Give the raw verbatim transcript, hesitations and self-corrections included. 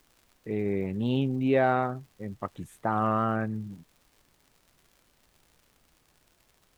eh, en India, en Pakistán,